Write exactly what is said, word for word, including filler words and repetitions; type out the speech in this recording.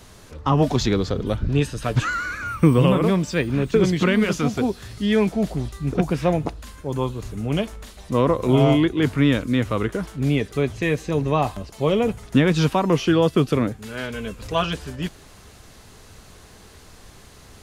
A vuko si ga do sada, la? Nisam, sad ću. Imam, imam sve, znači imam spremio sam se. I imam kuku, kuka samo od ozgo se mune. Dobro, Lip nije, nije fabrika? Nije, to je C S L dva spoiler. Njega ćeš farbaš ili ostaje u crnoj? Ne, ne, ne, pa slaže se dip.